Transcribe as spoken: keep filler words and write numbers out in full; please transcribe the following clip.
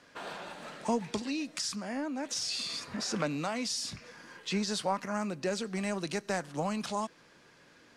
Obliques, man. That's must have been nice. Jesus walking around the desert being able to get that loincloth.